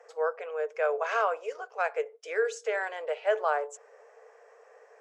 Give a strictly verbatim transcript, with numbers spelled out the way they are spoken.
working with go, wow, you look like a deer staring into headlights.